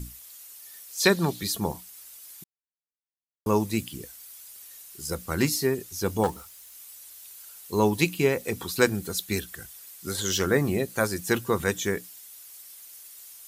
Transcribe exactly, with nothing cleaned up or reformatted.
Седмо писмо. Лаодикия. Запали се за Бога. Лаодикия е последната спирка. За съжаление, тази църква вече